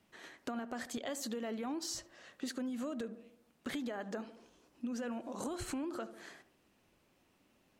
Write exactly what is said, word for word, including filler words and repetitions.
dans la partie est de l'Alliance jusqu'au niveau de brigade. Nous allons refondre